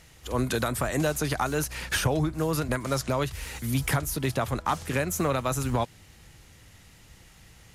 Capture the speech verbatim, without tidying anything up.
Und dann verändert sich alles. Showhypnose nennt man das, glaube ich. Wie kannst du dich davon abgrenzen oder was ist überhaupt